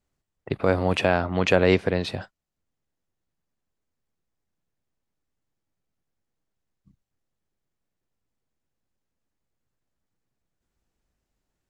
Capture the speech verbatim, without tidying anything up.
Tipo, es mucha, mucha la diferencia.